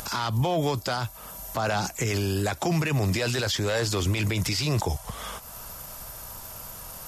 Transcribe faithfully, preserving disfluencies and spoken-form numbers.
a Bogotá para el, la Cumbre Mundial de las Ciudades dos mil veinticinco.